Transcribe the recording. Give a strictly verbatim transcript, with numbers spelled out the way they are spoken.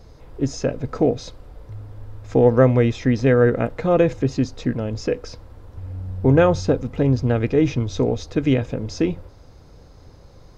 is set the course. For runway three zero at Cardiff, this is two nine six. We'll now set the plane's navigation source to the F M C.